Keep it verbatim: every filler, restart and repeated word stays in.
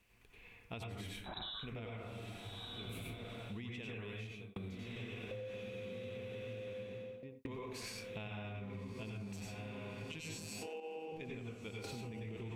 as we've kind of about regeneration in books, um, and just hoping that, that something will